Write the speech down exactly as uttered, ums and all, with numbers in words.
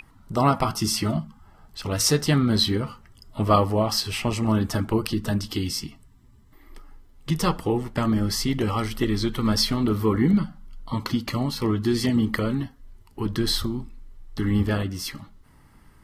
Dans la partition, sur la septième mesure, on va avoir ce changement de tempo qui est indiqué ici. Guitar Pro vous permet aussi de rajouter des automations de volume en cliquant sur le deuxième icône au-dessous de l'univers édition.